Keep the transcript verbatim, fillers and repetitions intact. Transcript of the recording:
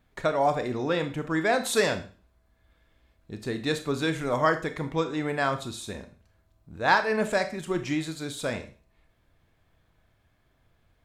cut off a limb to prevent sin. It's a disposition of the heart that completely renounces sin. That, in effect, is what Jesus is saying.